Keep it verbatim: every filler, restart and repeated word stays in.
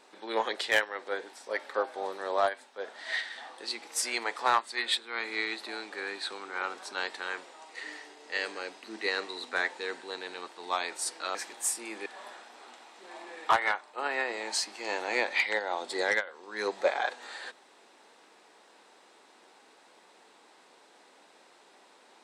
blue on camera, but it's like purple in real life. But as you can see, my clownfish is right here. He's doing good. He's swimming around. It's nighttime. And my blue damsel's back there blending in with the lights. Uh, you can see that I got, oh yeah, yes you can. I got hair allergy. I got it real bad.